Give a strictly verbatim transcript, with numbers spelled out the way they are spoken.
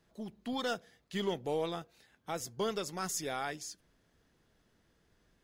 cultura quilombola, as bandas marciais.